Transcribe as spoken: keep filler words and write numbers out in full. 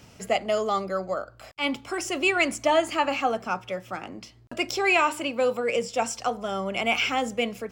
that no longer work. And Perseverance does have a helicopter friend. But the Curiosity rover is just alone, and it has been for